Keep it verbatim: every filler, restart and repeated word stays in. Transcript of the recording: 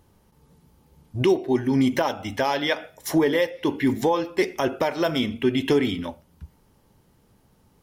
Dopo l'Unità d'Italia fu eletto più volte al Parlamento di Torino.